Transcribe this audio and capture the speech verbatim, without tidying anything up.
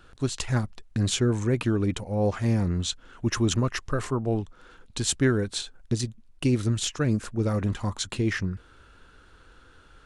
was tapped and served regularly to all hands, which was much preferable to spirits, as it gave them strength without intoxication.